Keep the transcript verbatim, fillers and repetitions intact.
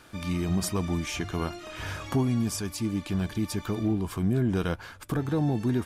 Гия Маслобойщикова. По инициативе кинокритика Улафа Мюллера в программу были